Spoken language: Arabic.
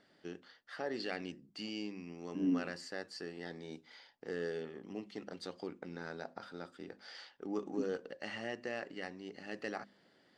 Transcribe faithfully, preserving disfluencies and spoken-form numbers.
خارج عن الدين إمم، وممارسات يعني آه، ممكن أن تقول أنها لا أخلاقية و- إمم، وهذا يعني هذا